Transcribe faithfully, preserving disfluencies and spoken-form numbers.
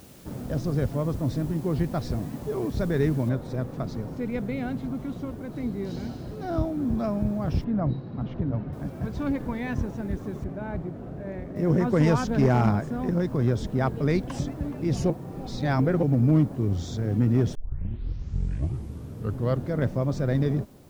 Essas reformas estão sempre em cogitação. Eu saberei o momento certo de fazer. Seria bem antes do que o senhor pretendia, né? Não, não, acho que não, acho que não. Mas o senhor reconhece essa necessidade? É, eu, reconheço que há, eu reconheço que há pleitos e sou, como muitos é, ministros. É claro que a reforma será inevitável.